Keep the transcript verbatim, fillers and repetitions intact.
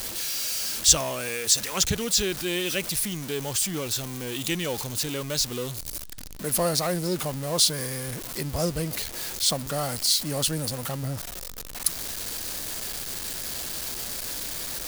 Så, øh, så det er også kado til et øh, rigtig fint øh, Mors Thy-hold, som øh, igen i år kommer til at lave en masse ballade. Men for jeres egen vedkommende også øh, en bred bænk, som gør, at I også vinder sådan nogle kampe her.